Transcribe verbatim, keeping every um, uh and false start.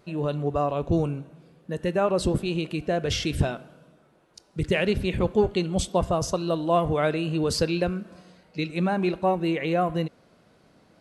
أيها المباركون، نتدارس فيه كتاب الشفاء بتعريف حقوق المصطفى صلى الله عليه وسلم للإمام القاضي عياض